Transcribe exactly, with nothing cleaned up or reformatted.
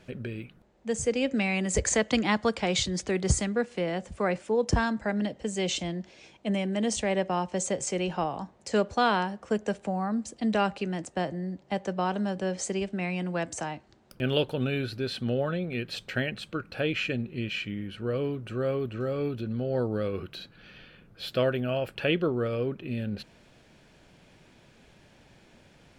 be. The City of Marion is accepting applications through December fifth for a full-time permanent position in the administrative office at City Hall. To apply, click the Forms and Documents button at the bottom of the City of Marion website. In local news this morning, it's transportation issues, roads, roads, roads, and more roads. Starting off Tabor Road in